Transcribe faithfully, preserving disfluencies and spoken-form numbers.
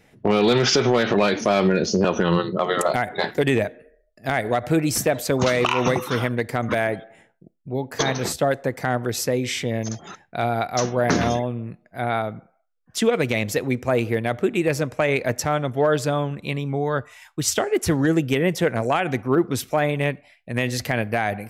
Well, let me step away for like five minutes and help him, and I'll be right. All right, okay. Go do that. All right, while Pootie steps away, we'll wait for him to come back. We'll kind of start the conversation uh, around uh, two other games that we play here. Now, Pootie doesn't play a ton of Warzone anymore. We started to really get into it, and a lot of the group was playing it, and then it just kind of died.